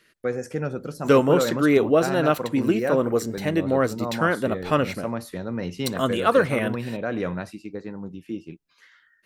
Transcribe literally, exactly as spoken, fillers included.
Though most agree it wasn't enough to be lethal and was intended more as a deterrent than a punishment. On the other hand,